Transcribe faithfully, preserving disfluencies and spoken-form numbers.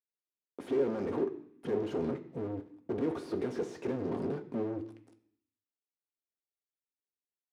fler människor, fler personer. Mm. Och det är också ganska skrämmande. Mm.